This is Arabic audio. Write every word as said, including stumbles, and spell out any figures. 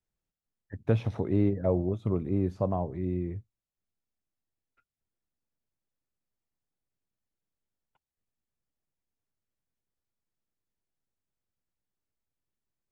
اكتشفوا ايه او وصلوا لايه، صنعوا ايه؟